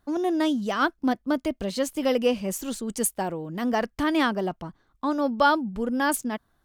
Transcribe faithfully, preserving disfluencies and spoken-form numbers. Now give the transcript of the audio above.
ಅವ್ನನ್ನ ಯಾಕ್ ಮತ್ಮತ್ತೆ ಪ್ರಶಸ್ತಿಗಳ್ಗೆ ಹೆಸ್ರು ಸೂಚಿಸ್ತಾರೋ ನಂಗರ್ಥನೇ ಆಗಲ್ಲಪ್ಪ. ಅವ್ನೊಬ್ಬ ಬುರ್ನಾಸ್ ನಟ.